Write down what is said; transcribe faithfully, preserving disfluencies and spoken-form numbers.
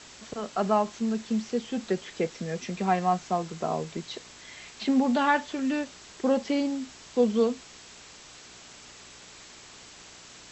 adı altında kimse süt de tüketmiyor. Çünkü hayvansal gıda olduğu için. Şimdi burada her türlü protein tozu,